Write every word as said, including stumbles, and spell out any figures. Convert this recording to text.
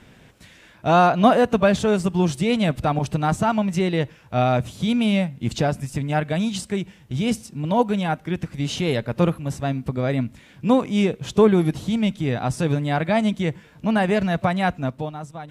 Но это большое заблуждение, потому что на самом деле в химии, и в частности в неорганической, есть много неоткрытых вещей, о которых мы с вами поговорим. Ну и что любят химики, особенно неорганики? Ну, наверное, понятно по названию.